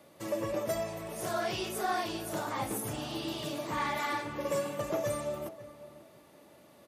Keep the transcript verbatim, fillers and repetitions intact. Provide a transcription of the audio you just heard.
تویی تویی تو هستی هرم